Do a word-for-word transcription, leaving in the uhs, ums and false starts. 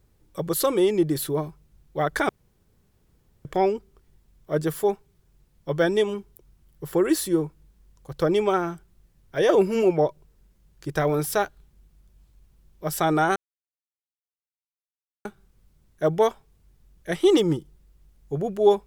Ɔbosome nnidisoɔ, wɔaka pɔn, ɔgyefo, ɔbɛnem, oforisuo, kɔtɔnima, ayɛ wo hu mmɔbɔ, kita wo nsa, ɔsanaa, ɛbɔ, ɛhenimi, obubuo,